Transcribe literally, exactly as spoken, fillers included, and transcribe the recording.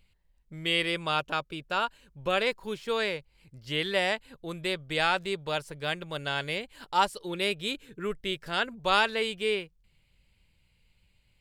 मेरे माता-पिता बड़े खुश होए जेल्लै उं'दे ब्याह् दी बरसगंढ मनाने अस उ'नें गी रुट्टी खान बाह्‌र लेई गे।